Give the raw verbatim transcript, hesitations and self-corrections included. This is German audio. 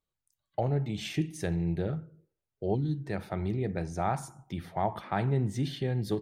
Ohne die schützende Rolle der Familie besaß die Frau keinen sicheren sozialen